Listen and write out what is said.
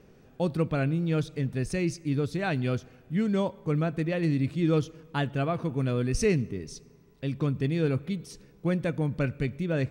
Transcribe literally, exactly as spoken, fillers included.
otro para niños entre seis y doce años y uno con materiales dirigidos al trabajo con adolescentes. El contenido de los kits cuenta con perspectiva de